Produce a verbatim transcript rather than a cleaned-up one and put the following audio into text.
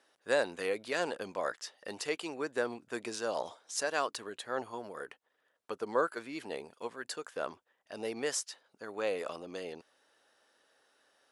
Then they again embarked, and taking with them the gazelle, set out to return homeward. But the murk of evening overtook them, and they missed their way on the main.